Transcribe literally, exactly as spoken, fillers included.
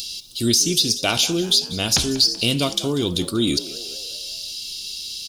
He received his bachelor's, master's, and doctoral degrees